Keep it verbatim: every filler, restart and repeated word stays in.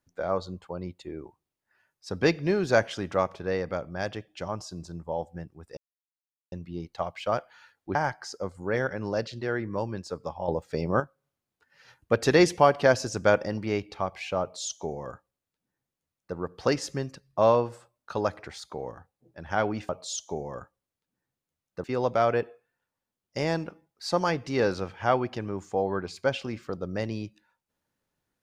two thousand twenty-two. Some big news actually dropped today about Magic Johnson's involvement with N B A Top Shot, with acts of rare and legendary moments of the Hall of Famer. But today's podcast is about N B A Top Shot Score, the replacement of Collector Score, and how we fought Score, the feel about it, and some ideas of how we can move forward, especially for the many